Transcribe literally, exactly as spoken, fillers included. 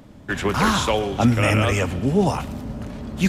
With their souls a memory of war. You